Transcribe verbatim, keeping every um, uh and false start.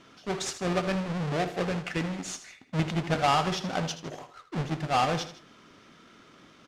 anspruchsvolleren, humorvollen Krimis mit literarischem Anspruch und literarisch